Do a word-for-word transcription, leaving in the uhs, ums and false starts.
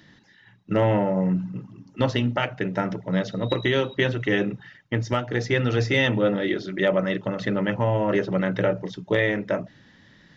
no, no se impacten tanto con eso, ¿no? Porque yo pienso que mientras van creciendo recién, bueno, ellos ya van a ir conociendo mejor, ya se van a enterar por su cuenta.